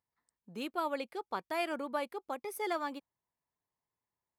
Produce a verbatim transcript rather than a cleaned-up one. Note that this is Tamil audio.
தீபாவளிக்கு பத்தாயிரம் ரூபாய்க்கு பட்டு சேலை வாங்கி